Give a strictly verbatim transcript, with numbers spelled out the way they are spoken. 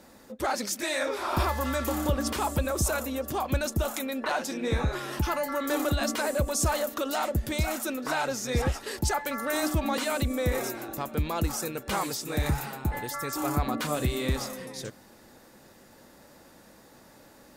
Project STEM. I remember bullets popping outside the apartment, I stuck in and dodging them. I don't remember last night, I was high up, colada pins and a lot of zins. Chopping grams for my yachty mans, popping mollies in the promised land. There's tents behind my Cartiers.